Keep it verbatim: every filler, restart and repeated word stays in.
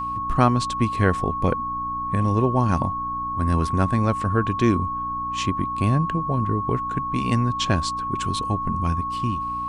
promised to be careful, but in a little while, when there was nothing left for her to do, she began to wonder what could be in the chest which was opened by the key.